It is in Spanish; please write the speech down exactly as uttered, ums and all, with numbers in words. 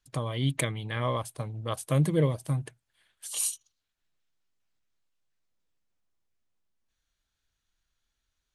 Estaba ahí, caminaba bastante, bastante, pero bastante.